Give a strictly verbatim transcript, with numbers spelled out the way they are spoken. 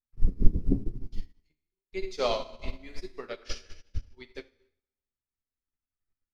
A job in music production with the